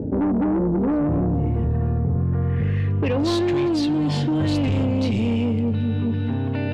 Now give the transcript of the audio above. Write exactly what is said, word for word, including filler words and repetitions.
We don't want to